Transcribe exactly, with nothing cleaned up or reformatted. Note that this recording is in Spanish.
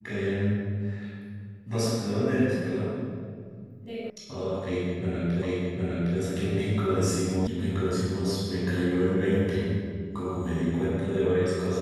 Caían dos, ¿de dónde eres, perdón? Oh, ok, bueno, bueno, al menos aquí en México decimos, en México decimos me cayó el veinte, como me di cuenta de varias cosas.